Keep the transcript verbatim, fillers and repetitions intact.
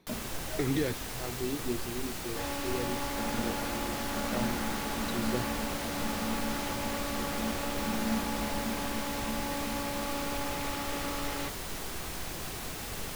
undi ati ntabwo yigeze yizera ko yari tuza